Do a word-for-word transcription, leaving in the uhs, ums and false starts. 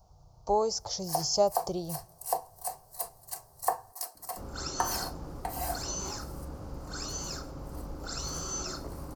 поиск шестьдесят три